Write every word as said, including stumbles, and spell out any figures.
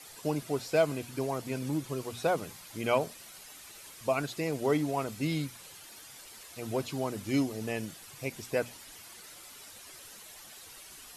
twenty-four seven if you don't want to be in the mood twenty-four seven, you know? But understand where you want to be and what you want to do, and then take the steps